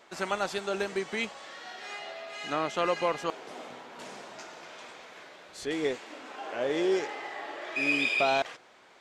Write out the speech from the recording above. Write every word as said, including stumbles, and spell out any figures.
Semana siendo el M V P, no solo por su... Sigue ahí y para...